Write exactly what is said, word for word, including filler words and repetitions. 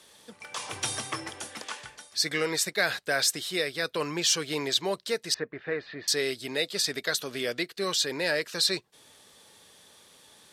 Συγκλονιστικά τα στοιχεία για τον μισογυνισμό και τις επιθέσεις σε γυναίκες, ειδικά στο διαδίκτυο, σε νέα έκθεση